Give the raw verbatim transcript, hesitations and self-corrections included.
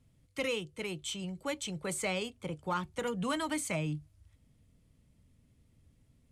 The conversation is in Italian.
tre tre cinque cinque sei tre quattro due nove sei.